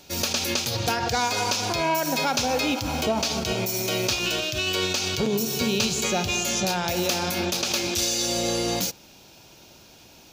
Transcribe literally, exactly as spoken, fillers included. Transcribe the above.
takkan kamelipah bu pisah sayang.